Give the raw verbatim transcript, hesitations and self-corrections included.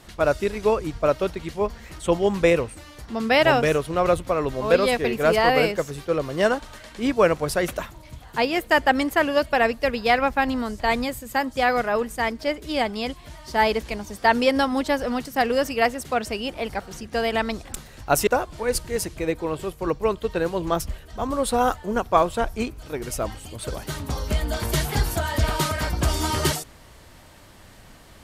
para ti, Rigo, y para todo tu equipo, son bomberos. Bomberos. Bomberos, un abrazo para los bomberos. Oye, que gracias por ver el cafecito de la mañana. Y bueno, pues ahí está. Ahí está, también saludos para Víctor Villalba, Fanny Montañez, Santiago, Raúl Sánchez y Daniel Chaires, que nos están viendo. Muchas, muchos saludos y gracias por seguir el cafecito de la mañana. Así está, pues que se quede con nosotros por lo pronto, tenemos más. Vámonos a una pausa y regresamos, no se vayan.